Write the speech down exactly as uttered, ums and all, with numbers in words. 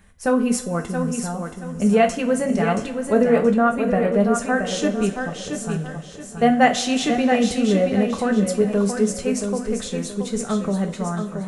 So he swore to so himself, swore to himself, and yet he was in doubt whether it would not be better that his heart should be plucked asunder, than that she should be made to live in accordance with those distasteful pictures which his uncle had drawn for her.